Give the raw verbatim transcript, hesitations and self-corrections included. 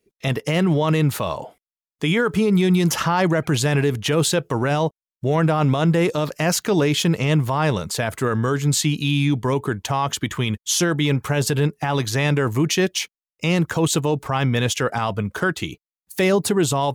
and N one Info. The European Union's High Representative Josep Borrell warned on Monday of escalation and violence after emergency E U-brokered talks between Serbian President Aleksandar Vučić and Kosovo Prime Minister Albin Kurti failed to resolve